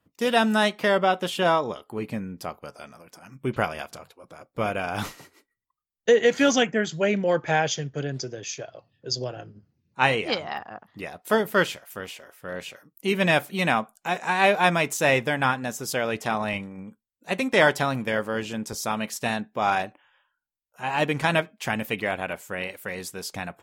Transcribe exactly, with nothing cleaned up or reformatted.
Did M. Night care about the show? Look, we can talk about that another time. We probably have talked about that, but uh, it, it feels like there's way more passion put into this show, is what I'm. I yeah, yeah, yeah for for sure, for sure, for sure. Even if you know, I, I I might say they're not necessarily telling. I think they are telling their version to some extent, but I, I've been kind of trying to figure out how to fra- phrase this kind of